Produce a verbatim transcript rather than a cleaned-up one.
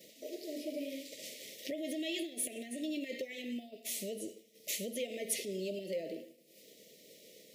我做好的。这回子买衣裳，上半身给你买短羊毛裤子，裤子要买长羊毛才要的。